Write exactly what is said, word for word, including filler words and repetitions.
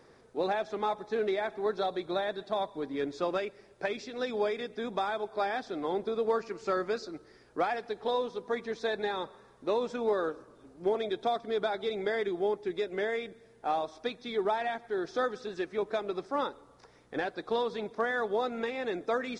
We'll have some opportunity afterwards. I'll be glad to talk with you. And so they patiently waited through Bible class and on through the worship service. And right at the close, the preacher said, now, those who are wanting to talk to me about getting married, who want to get married, I'll speak to you right after services if you'll come to the front. And at the closing prayer, one man and thirty